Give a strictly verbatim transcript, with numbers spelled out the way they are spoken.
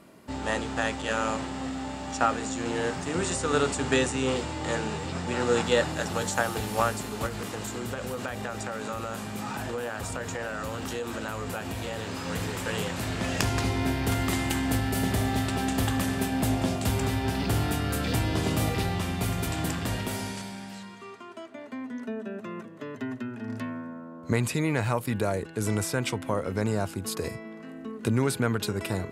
Manny Pacquiao, Chavez Junior He was just a little too busy, and we didn't really get as much time as we wanted to, to work with him. So we went back down to Arizona. We went and started training at our own gym, but now we're back again and working with Freddie again. Maintaining a healthy diet is an essential part of any athlete's day. The newest member to the camp,